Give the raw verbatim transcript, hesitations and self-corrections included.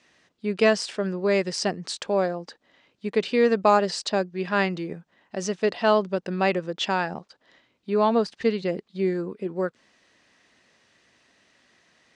You guessed from the way the sentence toiled. You could hear the bodice tug behind you, as if it held but the might of a child. You almost pitied it, you, it worked.